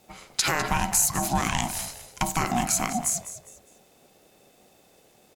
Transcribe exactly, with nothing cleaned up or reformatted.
topics of life, if that makes sense.